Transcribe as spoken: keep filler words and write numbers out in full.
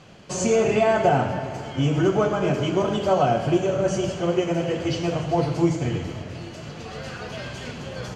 Все рядом. И в любой момент Егор Николаев, лидер российского бега на пять тысяч метров, может выстрелить.